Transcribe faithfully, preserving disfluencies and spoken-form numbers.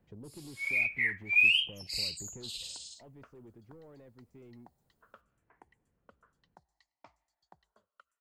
Look at this scout logistics standpoint, because obviously with the draw and everything,